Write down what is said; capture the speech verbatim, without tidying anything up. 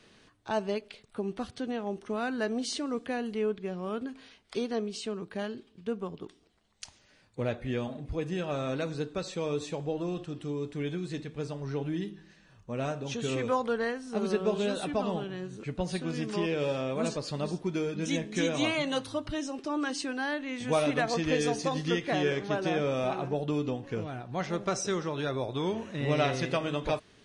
avec comme partenaire emploi la mission locale des Hauts-de-Garonne et la mission locale de Bordeaux. Voilà, puis on pourrait dire, là vous n'êtes pas sur, sur Bordeaux, tous les deux, vous étiez présents aujourd'hui. Voilà, donc, je suis euh... bordelaise. Ah, vous êtes bordelaise. Ah, pardon. Bordelaise. Je pensais Absolument. que vous étiez, euh, voilà, parce qu'on a beaucoup de, de liens cœur. Didier est notre représentant national et je voilà, suis la représentante c'est Didier locale. Qui, qui voilà. était euh, voilà. à Bordeaux, donc. Voilà. Moi, je veux passer aujourd'hui à Bordeaux. Et... Voilà, c'est terminé. Donc,